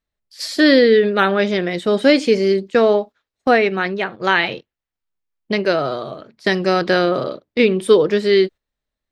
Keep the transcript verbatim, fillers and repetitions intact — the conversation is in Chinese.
是蛮危险没错，所以其实就会蛮仰赖那个整个的运作，就是